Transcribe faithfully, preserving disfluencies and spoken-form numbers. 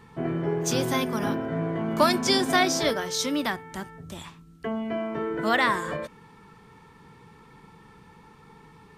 小さい頃、昆虫採集が趣味だったって。ほら、